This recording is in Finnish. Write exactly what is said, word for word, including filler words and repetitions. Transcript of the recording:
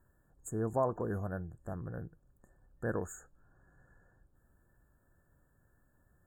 Se ei ole valkoihoinen tämmöinen perus